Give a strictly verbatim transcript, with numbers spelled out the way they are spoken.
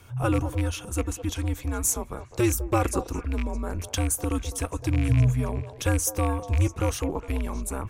ale również zabezpieczenie finansowe. To jest bardzo trudny moment. Często rodzice o tym nie mówią, często nie proszą o pieniądze.